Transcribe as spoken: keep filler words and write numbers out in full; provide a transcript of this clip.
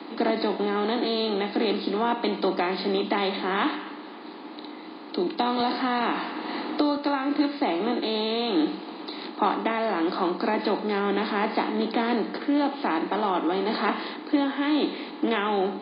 กระจกเงานั่นเองนักเรียนคิดว่าเป็นตัวกลางชนิดใดคะถูกต้องแล้วค่ะตัวกลางทึบแสงนั่นเองเพราะด้านหลังของกระจกเงานะคะจะมีการเคลือบสารประหลอดไว้นะคะเพื่อให้เงา